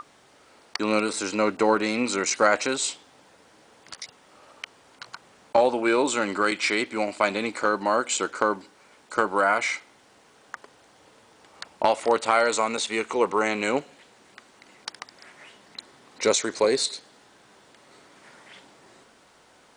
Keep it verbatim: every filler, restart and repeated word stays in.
You'll notice there's no door dings or scratches. All the wheels are in great shape. You won't find any curb marks or curb, curb rash. All four tires on this vehicle are brand new, just replaced.